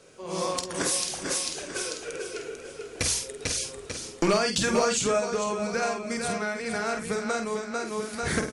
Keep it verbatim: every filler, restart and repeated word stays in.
اونایی که باش وعده بودم میتونن این حرف منو منو منو